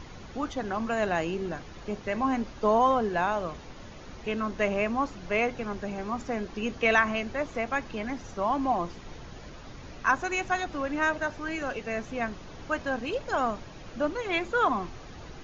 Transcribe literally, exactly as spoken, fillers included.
escuche el nombre de la isla, que estemos en todos lados, que nos dejemos ver, que nos dejemos sentir, que la gente sepa quiénes somos. Hace diez años tú venías a Estados Unidos y te decían, Puerto Rico, ¿dónde es eso?